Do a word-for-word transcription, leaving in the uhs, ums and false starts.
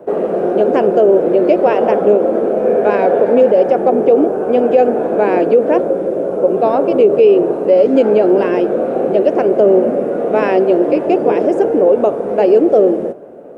Những thành tựu, những kết quả đạt được và cũng như để cho công chúng, nhân dân và du khách cũng có cái điều kiện để nhìn nhận lại những cái thành tựu và những cái kết quả hết sức nổi bật, đầy ấn tượng.